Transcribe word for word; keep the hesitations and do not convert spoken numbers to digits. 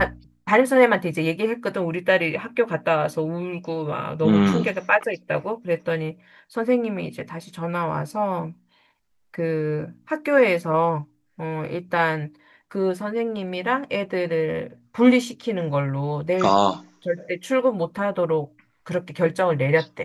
아, 담임선생님한테 이제 얘기했거든. 우리 딸이 학교 갔다 와서 울고 막 너무 음, 충격에 빠져 있다고. 그랬더니 선생님이 이제 다시 전화 와서 그 학교에서 어 일단 그 선생님이랑 애들을 분리시키는 걸로 내일 아, 절대 출근 못 하도록 그렇게 결정을 내렸대.